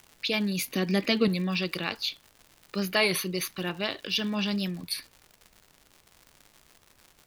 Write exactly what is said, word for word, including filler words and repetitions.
Pianista dlatego nie może grać, bo zdaje sobie sprawę, że może nie móc.